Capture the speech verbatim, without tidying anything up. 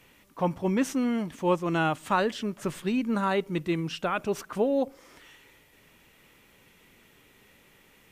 Kompromissen, vor so einer falschen Zufriedenheit mit dem Status quo.